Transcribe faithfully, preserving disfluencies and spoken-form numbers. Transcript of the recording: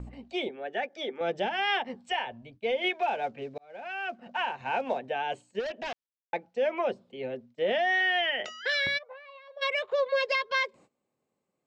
কি মজা কি মজা, চারদিকেই বরফে বরফ। আহা মজা আসছে, লাগছে, মস্তি হচ্ছে। আমারও খুব মজা পাচ্ছে।